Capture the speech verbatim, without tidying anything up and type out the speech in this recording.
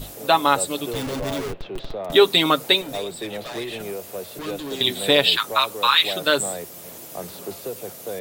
da máxima do candle anterior. E eu tenho uma tendência de baixa quando ele fecha abaixo das